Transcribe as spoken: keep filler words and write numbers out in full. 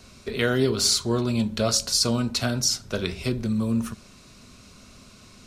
The area was swirling in dust so intense that it hid the moon from